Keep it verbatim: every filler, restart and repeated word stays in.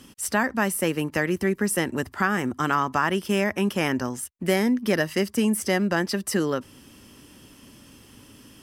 Start by saving thirty-three percent with Prime on all body care and candles. Then get a fifteen stem bunch of tulip.